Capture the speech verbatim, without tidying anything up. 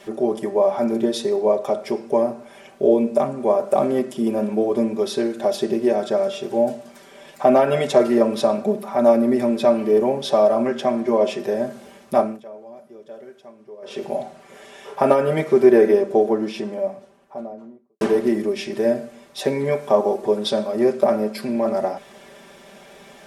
물고기와 하늘의 새와 가축과 온 땅과 땅에 기는 모든 것을 다스리게 하자 하시고 하나님이 자기 형상 곧 하나님의 형상대로 사람을 창조하시되 남자와 여자를 창조하시고 하나님이 그들에게 복을 주시며 하나님이 그들에게 이루시되 생육하고 번성하여 땅에 충만하라.